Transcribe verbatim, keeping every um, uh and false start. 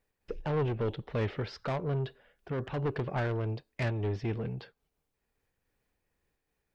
eligible to play for Scotland, the Republic of Ireland and New Zealand.